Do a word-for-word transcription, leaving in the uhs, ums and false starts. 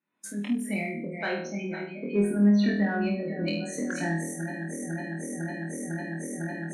I'm concerned with fighting against the rebellion that makes success.